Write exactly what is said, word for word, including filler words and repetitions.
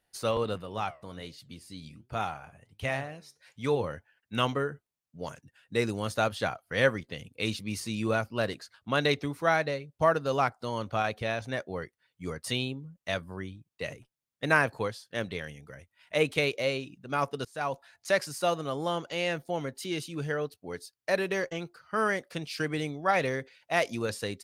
episode of the Locked On H B C U podcast, your number one daily one-stop shop for everything H B C U athletics, Monday through Friday, part of the Locked On Podcast Network, your team every day. And I, of course, am Darian Gray, a k a the Mouth of the South, Texas Southern alum and former T S U Herald Sports editor and current contributing writer at U S A